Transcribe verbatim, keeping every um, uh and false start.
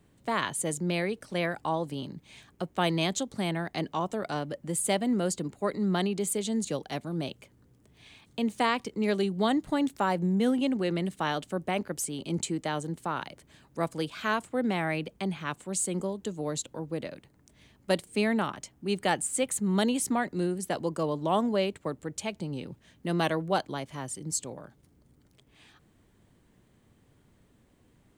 fast, says Mary Claire Alvin, a financial planner and author of The Seven Most Important Money Decisions You'll Ever Make. In fact, nearly one point five million women filed for bankruptcy in two thousand five. Roughly half were married and half were single, divorced, or widowed. But fear not, we've got six money-smart moves that will go a long way toward protecting you, no matter what life has in store.